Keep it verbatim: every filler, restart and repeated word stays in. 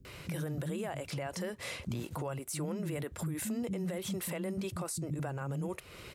Grin-Brea erklärte, die Koalition werde prüfen, in welchen Fällen die Kostenübernahme notwendig